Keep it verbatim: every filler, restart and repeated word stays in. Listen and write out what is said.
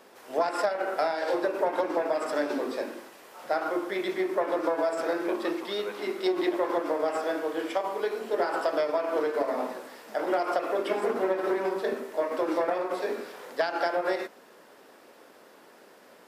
ওয়াসার ওদের প্রকল্প বাস্তবায়ন করছেন, তারপর পিডিপি প্রকল্প বাস্তবায়ন করছেন, টিএনডি প্রকল্প বাস্তবায়ন করছেন, সবগুলো কিন্তু রাস্তা ব্যবহার করে করা হচ্ছে এবং রাস্তা প্রচন্ড পুরোপুরি হচ্ছে, কর্তন করা হচ্ছে, যার কারণে